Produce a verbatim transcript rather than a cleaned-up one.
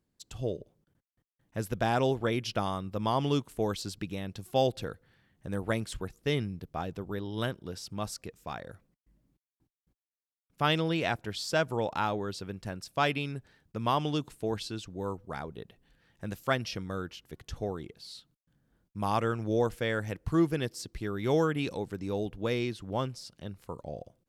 toll. As the battle raged on, the Mamluk forces began to falter, and their ranks were thinned by the relentless musket fire. Finally, after several hours of intense fighting, the Mamluk forces were routed, and the French emerged victorious. Modern warfare had proven its superiority over the old ways once and for all.